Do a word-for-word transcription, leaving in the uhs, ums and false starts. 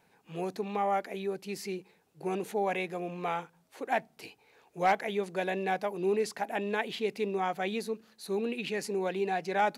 mootummaa waaqayyootiis gonfoo wareegamummaa fudhatte. Waaqayyoof galannaa ta'u nuunis kadhannaa isheetiin nu haa fayyisu. Suuqni ishees nu waliin haa jiraatu.